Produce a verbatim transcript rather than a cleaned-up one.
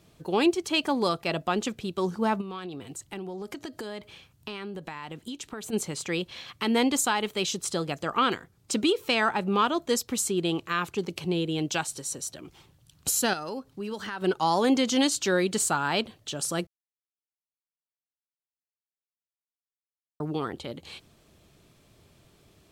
going to take a look at a bunch of people who have monuments, and we'll look at the good and the bad of each person's history and then decide if they should still get their honor. To be fair, I've modeled this proceeding after the Canadian justice system. So we will have an all-Indigenous jury decide, just like warranted.